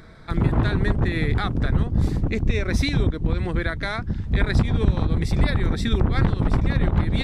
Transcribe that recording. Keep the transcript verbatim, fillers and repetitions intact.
ambientalmente apta, ¿no? Este residuo que podemos ver acá es residuo domiciliario, residuo urbano domiciliario que viene